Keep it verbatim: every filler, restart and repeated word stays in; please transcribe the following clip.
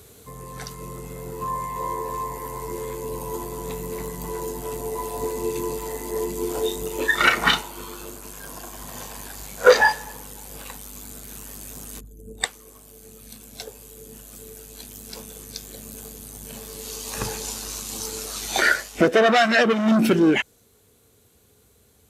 يا ترى بقى نقابل مين في